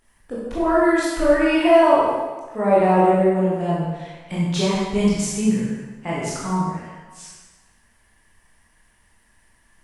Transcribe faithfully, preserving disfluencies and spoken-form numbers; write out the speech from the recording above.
"The porter's pretty hell!" cried out every one of them, and Jack bent his finger at his comrades.